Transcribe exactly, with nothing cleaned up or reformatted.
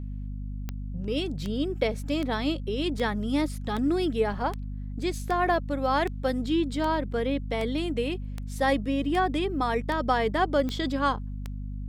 में जीन टैस्टें राहें एह् जान्नियै सटन्न होई गेआ हा जे साढ़ा परोआर पं'जी ज्हार ब'रे पैह्लें दे साइबेरिया दे माल्टा बाय दा बंशज हा।